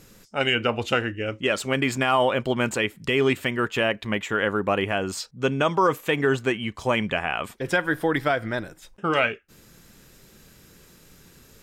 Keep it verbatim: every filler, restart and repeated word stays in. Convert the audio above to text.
I need to double check again. Yes, Wendy's now implements a daily finger check to make sure everybody has the number of fingers that you claim to have. It's every forty-five minutes. Right.